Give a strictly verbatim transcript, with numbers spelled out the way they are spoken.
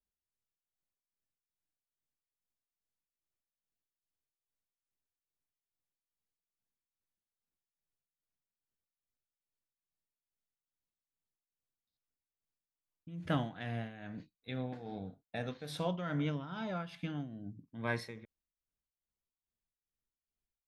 Então, é, eu, é do pessoal dormir lá, eu acho que não, não vai ser